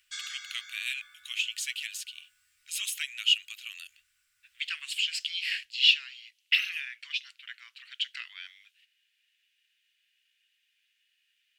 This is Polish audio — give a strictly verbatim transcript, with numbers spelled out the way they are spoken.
.pl ukośnik Sekielski. Zostań naszym patronem. Witam was wszystkich. Dzisiaj gość, na którego trochę czekałem.